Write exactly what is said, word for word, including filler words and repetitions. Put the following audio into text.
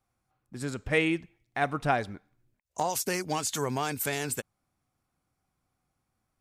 This is a paid advertisement. Allstate wants to remind fans that